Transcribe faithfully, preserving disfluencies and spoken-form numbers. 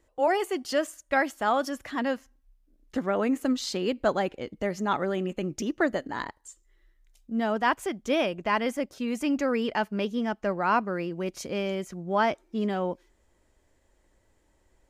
Or is it just Garcelle just kind of throwing some shade, but like it, there's not really anything deeper than that? No, that's a dig. That is accusing Dorit of making up the robbery, which is what, you know,